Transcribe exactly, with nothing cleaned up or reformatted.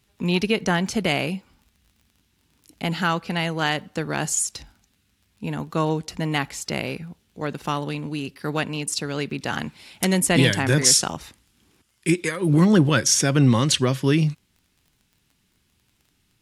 need to get done today? And how can I let the rest, you know, go to the next day or the following week, or what needs to really be done? And then setting yeah, time for yourself. It, we're only, what, seven months roughly